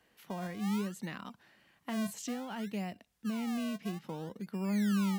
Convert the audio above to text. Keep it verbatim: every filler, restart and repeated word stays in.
for years now, and still I get many people groaning